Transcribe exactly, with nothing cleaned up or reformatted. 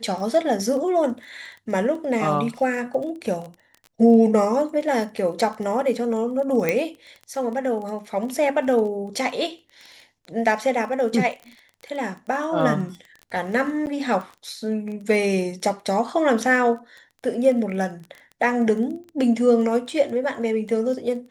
chó rất là dữ luôn, mà lúc nào đi Ờ. qua cũng, kiểu, hù nó với là, kiểu, chọc nó để cho nó nó đuổi ấy. Xong rồi bắt đầu h phóng xe bắt đầu chạy ấy, đạp xe đạp bắt đầu Ừm. chạy. Thế là bao Ờ. lần cả năm đi học s về chọc chó không làm sao, tự nhiên một lần đang đứng bình thường nói chuyện với bạn bè bình thường thôi, tự nhiên